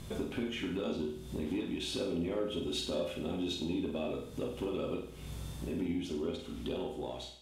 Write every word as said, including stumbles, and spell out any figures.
If the picture does it, they give you seven yards of the stuff, and I just need about a, a foot of it. Maybe use the rest for dental floss.